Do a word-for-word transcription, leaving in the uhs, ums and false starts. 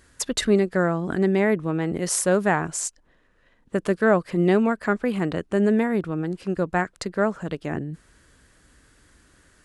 between a girl and a married woman is so vast that the girl can no more comprehend it than the married woman can go back to girlhood again.